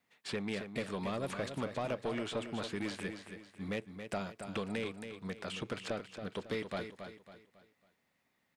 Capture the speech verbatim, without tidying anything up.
σε μία εβδομάδα. Ευχαριστούμε πάρα πολύ εσάς που μας στηρίζετε με τα donate, με τα super chat, με το PayPal